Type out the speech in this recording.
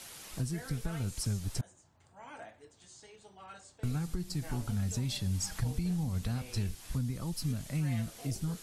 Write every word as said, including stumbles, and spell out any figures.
as it develops over time. Collaborative organizations can be more adaptive when the ultimate aim is not